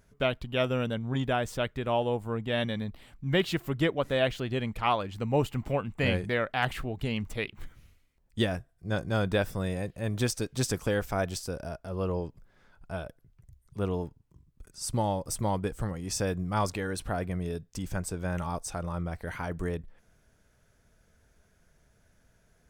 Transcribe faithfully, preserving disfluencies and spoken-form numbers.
back together and then re-dissect it all over again, and it makes you forget what they actually did in college. The most important thing, right. Their actual game tape. Yeah, no, no, definitely. And, and just to, just to clarify, just a, a little, uh, little small, small bit from what you said. Myles Garrett is probably going to be a defensive end, outside linebacker hybrid.